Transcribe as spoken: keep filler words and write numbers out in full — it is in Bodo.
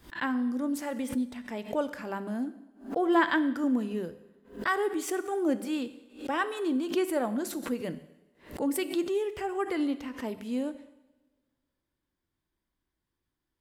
आं रुम सार्भिसनि थाखाय कल खालामो, अब्ला आं गोमोयो आरो बिसोर बुङो दि बा मिनिटनि गेजेरावनो सौफैगोन। गंसे गिदिरथार हटेलनि थाखाय बियो